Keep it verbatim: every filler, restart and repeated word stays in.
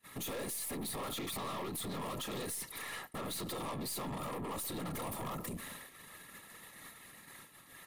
čo jesť, tak by som radšej išla na ulicu, nemala čo jesť, namiesto toho, aby som robila studené telefonáty.